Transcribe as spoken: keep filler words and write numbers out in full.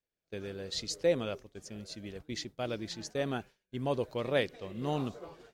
del sistema della protezione civile. Qui si parla di sistema in modo corretto, non